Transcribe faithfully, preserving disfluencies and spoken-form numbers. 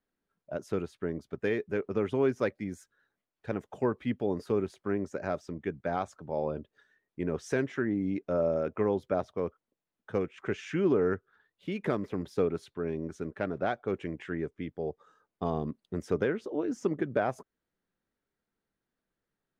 at Soda Springs, but they, they there's always like these kind of core people in Soda Springs that have some good basketball. And, you know, Century uh, girls basketball coach Chris Schuler, he comes from Soda Springs and kind of that coaching tree of people. Um, and so there's always some good basketball.